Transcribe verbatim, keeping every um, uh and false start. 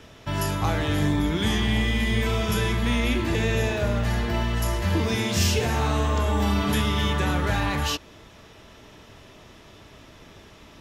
Are you leaving me here? Please show me direction.